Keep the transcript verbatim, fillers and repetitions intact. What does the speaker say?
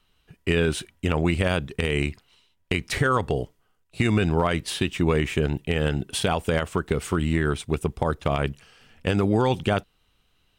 is, you know, we had a a terrible human rights situation in South Africa for years with apartheid, and the world got